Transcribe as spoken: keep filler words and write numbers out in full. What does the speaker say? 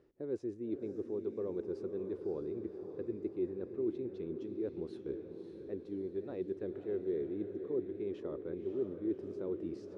Ever since the evening before, the barometer suddenly falling had indicated an approaching change in the atmosphere, and during the night the temperature varied, the cold became sharper, and the wind veered to the southeast.